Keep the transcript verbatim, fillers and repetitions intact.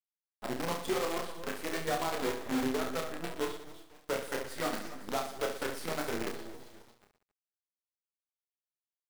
Algunos teólogos prefieren llamarle, en lugar de atributos, perfecciones, las perfecciones de Dios.